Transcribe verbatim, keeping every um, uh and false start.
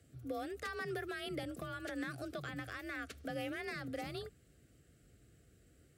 Bon, taman bermain dan kolam renang untuk anak-anak. Bagaimana, berani?